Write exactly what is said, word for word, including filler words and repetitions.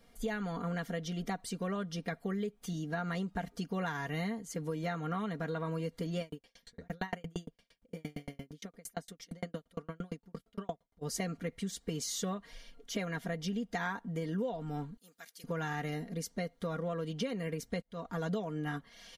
Stiamo a una fragilità psicologica collettiva, ma in particolare, se vogliamo, no? Ne parlavamo io e te ieri, sì. parlare di, eh, di ciò che sta succedendo attorno a noi purtroppo sempre più spesso, c'è una fragilità dell'uomo in particolare rispetto al ruolo di genere, rispetto alla donna.